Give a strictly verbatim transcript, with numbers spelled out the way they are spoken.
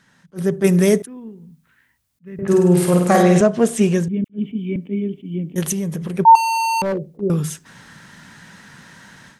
Pues depende de tu, de tu fortaleza, pues sigues viendo el siguiente y el siguiente y el siguiente, porque Dios.